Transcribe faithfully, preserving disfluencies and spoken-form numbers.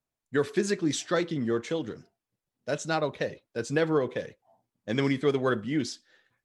you're physically striking your children. That's not okay. That's never okay. And then when you throw the word abuse,